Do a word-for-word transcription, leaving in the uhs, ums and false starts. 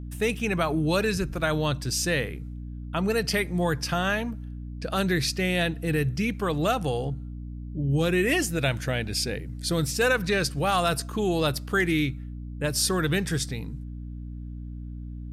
thinking about what is it that I want to say. I'm going to take more time to understand at a deeper level what it is that I'm trying to say. So instead of just, wow, that's cool, that's pretty, that's sort of interesting,